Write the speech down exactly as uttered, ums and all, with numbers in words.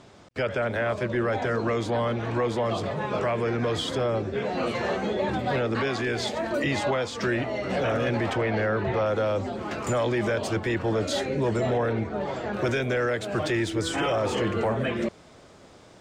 Got that in half, it'd be right there at Roselawn. Roselawn's probably the most, uh, you know, the busiest east-west street uh, in between there. But, uh, you know, I'll leave that to the people that's a little bit more in, within their expertise with uh, street department.